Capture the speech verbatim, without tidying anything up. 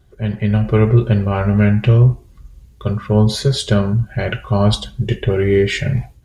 An inoperable environmental control system had caused deterioration.